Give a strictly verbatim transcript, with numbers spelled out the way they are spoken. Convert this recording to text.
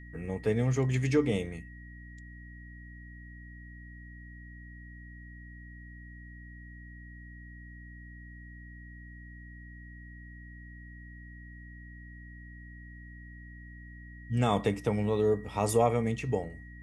Não tem nenhum jogo de videogame. Não, tem que ter um computador razoavelmente bom.